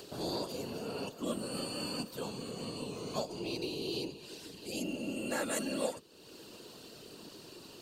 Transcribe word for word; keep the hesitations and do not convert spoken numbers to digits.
إن كنتم مؤمنين إنما المؤمنين